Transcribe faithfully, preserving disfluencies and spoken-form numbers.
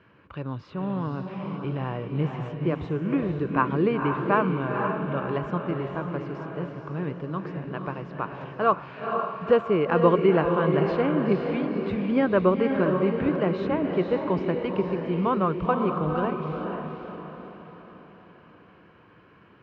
Prévention, heu et la nécessité absolue de parler des femmes, heu, dans la santé des femmes face au sida, c'est quand même étonnant que ça n'apparaisse pas. Alors, ça c'est aborder la fin de la chaîne et puis tu viens d'aborder toi le début de la chaîne qui était de constater qu'effectivement dans le premier congrès